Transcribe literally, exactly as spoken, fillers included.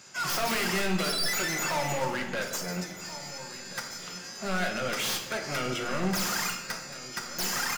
Saw me again, but couldn't call more rebets in. Alright, another spec nose room.